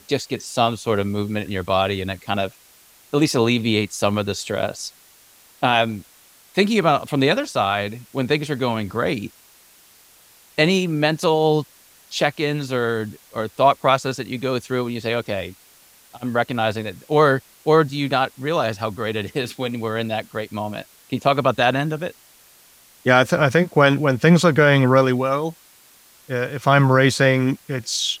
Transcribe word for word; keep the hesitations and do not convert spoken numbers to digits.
just get some sort of movement in your body, and it kind of at least alleviates some of the stress. Um, thinking about from the other side, when things are going great, any mental check-ins or or thought process that you go through when you say, okay, I'm recognizing it, or or do you not realize how great it is when we're in that great moment? Can you talk about that end of it? Yeah, I, th- I think when, when things are going really well, uh, if I'm racing, it's